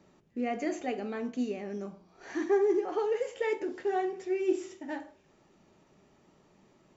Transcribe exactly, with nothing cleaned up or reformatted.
we are just like a monkey I don't know you always like to climb trees